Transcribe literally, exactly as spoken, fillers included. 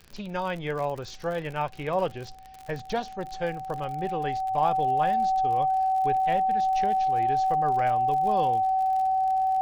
fifty-nine-year-old Australian archaeologist has just returned from a Middle East Bible lands tour with Adventist church leaders from around the world.